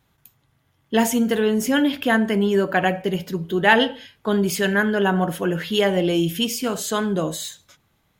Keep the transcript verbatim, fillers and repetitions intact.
Las intervenciones que han tenido carácter estructural condicionando la morfología del edificio son dos.